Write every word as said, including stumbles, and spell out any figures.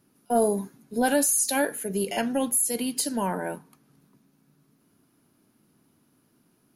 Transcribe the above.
Oh, let us start for the Emerald City tomorrow.